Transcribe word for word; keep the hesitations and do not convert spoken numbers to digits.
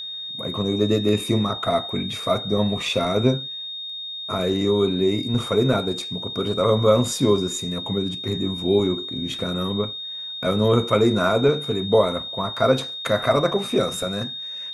Aí quando eu de- desci o macaco, ele de fato deu uma murchada. Aí eu olhei e não falei nada, tipo, meu companheiro já tava ansioso, assim, né? Com medo de perder voo e eu- e os caramba. Aí eu não falei nada, falei, bora, com a cara de, com a cara da confiança, né?